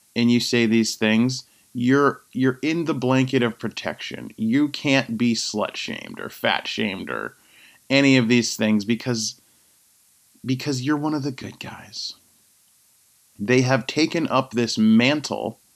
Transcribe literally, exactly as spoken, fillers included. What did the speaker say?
and you say these things, you're you're in the blanket of protection. You can't be slut-shamed or fat-shamed or any of these things because, because you're one of the good guys. They have taken up this mantle